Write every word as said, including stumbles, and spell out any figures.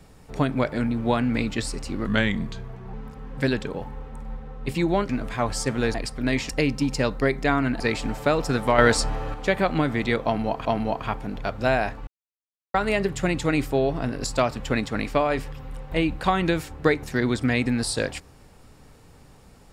point where only one major city remained, Villedor. If you want of how civilization explanation, a detailed breakdown and organization fell to the virus, check out my video on what on what happened up there. Around the end of twenty twenty-four and at the start of twenty twenty-five, a kind of breakthrough was made in the search